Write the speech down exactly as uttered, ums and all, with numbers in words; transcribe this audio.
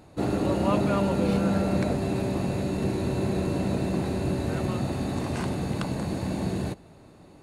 वहाँ पे हम